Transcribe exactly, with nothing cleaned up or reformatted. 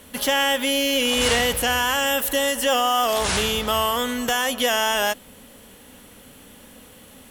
کویر تفت جا میماند اگر